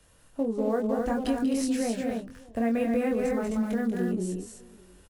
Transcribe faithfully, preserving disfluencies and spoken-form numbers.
O Lord, wilt thou give me strength, that I may bear with mine infirmities?